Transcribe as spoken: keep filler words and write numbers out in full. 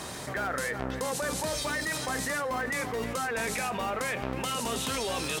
горы. Чтобы попасть по телу, они кусали комары. Мама шила мне